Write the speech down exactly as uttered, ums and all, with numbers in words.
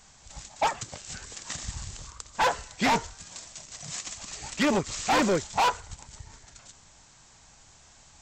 Gel. Gel boy. Gel boy.